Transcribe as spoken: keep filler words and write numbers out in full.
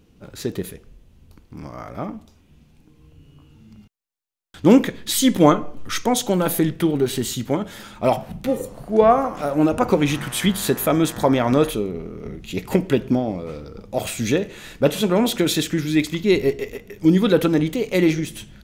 cet effet. Voilà. Donc, six points. Je pense qu'on a fait le tour de ces six points. Alors, pourquoi on n'a pas corrigé tout de suite cette fameuse première note euh, qui est complètement euh, hors sujet? Bah, tout simplement parce que c'est ce que je vous ai expliqué. Et, et, au niveau de la tonalité, elle est juste.